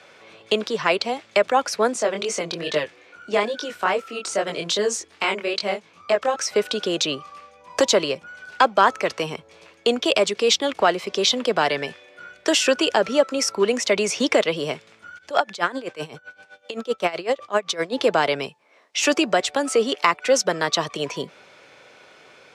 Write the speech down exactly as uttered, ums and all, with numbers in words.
इनकी हाइट है approx one seventy centimetre यानी कि five feet seven inches and wait है अप्रॉक्स फिफ्टी केजी। तो चलिए अब बात करते हैं इनके एजुकेशनल क्वालिफिकेशन के बारे में। तो श्रुति अभी अपनी स्कूलिंग स्टडीज़ ही कर रही है, तो अब जान लेते हैं इनके कैरियर और जर्नी के बारे में। श्रुति बचपन से ही एक्ट्रेस बनना चाहती थी।